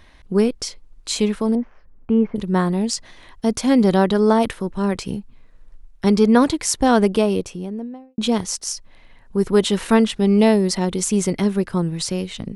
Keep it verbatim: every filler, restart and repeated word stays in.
Wit, cheerfulness, decent manners attended our delightful party, and did not expel the gaiety and the merry jests with which a Frenchman knows how to season every conversation.